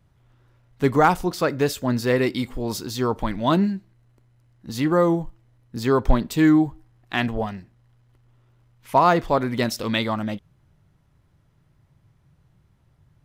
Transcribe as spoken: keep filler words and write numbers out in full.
The graph looks like this when zeta equals zero point one, zero, zero point two, and one. Phi plotted against omega on omega.